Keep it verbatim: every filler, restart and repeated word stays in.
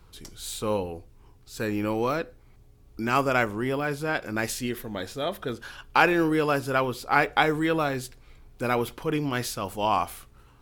So said, you know what? Now that I've realized that and I see it for myself, because I didn't realize that I was, I, I realized that I was putting myself off